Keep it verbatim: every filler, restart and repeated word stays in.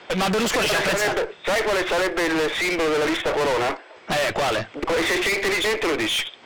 Ma Berlusconi ci apprezza. Sai quale sarebbe il simbolo della lista Corona? Eh, quale? Se sei intelligente lo dici.